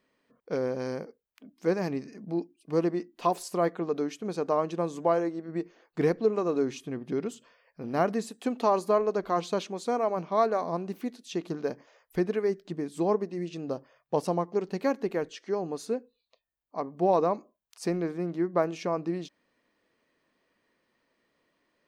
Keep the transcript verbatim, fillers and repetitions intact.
Ee, ve de hani bu böyle bir tough striker'la dövüştü. Mesela daha önceden Zubaira gibi bir grappler'la da dövüştüğünü biliyoruz. Yani neredeyse tüm tarzlarla da karşılaşmasına rağmen hala undefeated şekilde featherweight gibi zor bir division'da basamakları teker teker çıkıyor olması, abi bu adam senin dediğin gibi bence şu an division